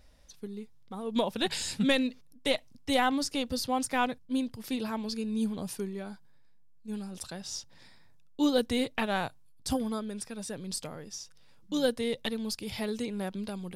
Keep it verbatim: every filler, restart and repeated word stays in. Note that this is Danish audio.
selvfølgelig meget åben over for det, men det, det er måske på Swan Scout, min profil har måske ni hundrede følgere, ni hundrede og halvtreds. Ud af det er der to hundrede mennesker, der ser mine stories. Ud af det er det måske halvdelen af dem, der er